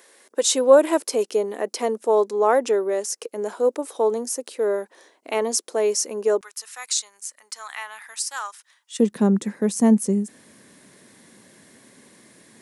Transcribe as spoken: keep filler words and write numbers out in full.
but she would have taken a tenfold larger risk in the hope of holding secure Anna's place in Gilbert's affections until Anna herself should come to her senses.